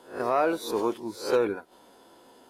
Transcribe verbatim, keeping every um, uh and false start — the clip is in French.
général se retrouve seul.